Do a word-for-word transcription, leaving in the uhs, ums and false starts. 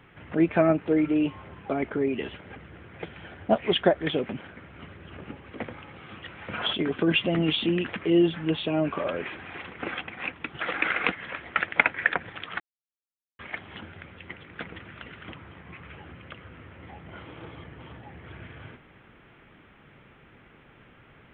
Recon three D by Creative. Now, let's crack this open. So your first thing you see is the sound card.